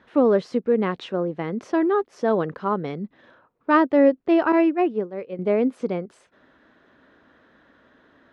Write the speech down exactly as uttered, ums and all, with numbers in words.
Fuller supernatural events are not so uncommon. Rather, they are irregular in their incidence.